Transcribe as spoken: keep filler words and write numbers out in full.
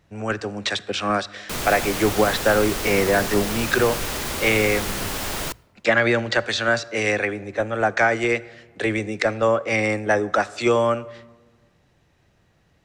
Han muerto muchas personas para que yo pueda estar hoy eh, delante de un micro, eh, que han habido muchas personas eh, reivindicando en la calle, reivindicando en la educación,